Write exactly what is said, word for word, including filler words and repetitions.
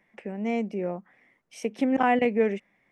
yapıyor, ne ediyor, işte kimlerle görüş.